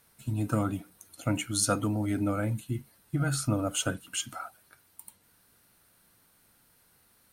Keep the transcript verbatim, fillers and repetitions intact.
— I nie doli — wtrącił z zadumą jednoręki i westchnął na wszelki przypadek.